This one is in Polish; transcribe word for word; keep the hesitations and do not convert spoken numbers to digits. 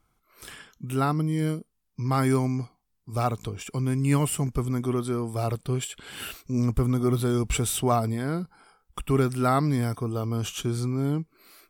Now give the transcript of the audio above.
dla mnie mają wartość. One niosą pewnego rodzaju wartość, pewnego rodzaju przesłanie, które dla mnie, jako dla mężczyzny,